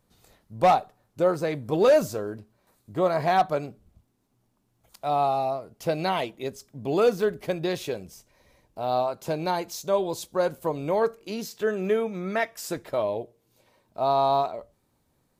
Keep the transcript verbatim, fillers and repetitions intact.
But there's a blizzard going to happen uh, tonight. It's blizzard conditions. Uh, tonight, snow will spread from northeastern New Mexico uh,